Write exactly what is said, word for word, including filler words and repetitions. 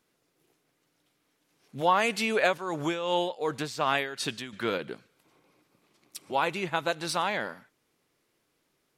Why do you ever will or desire to do good? Why do you have that desire?